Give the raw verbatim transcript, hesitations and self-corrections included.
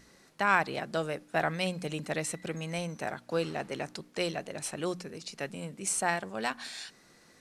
sanitaria, dove veramente l'interesse preminente era quella della tutela della salute dei cittadini di Servola,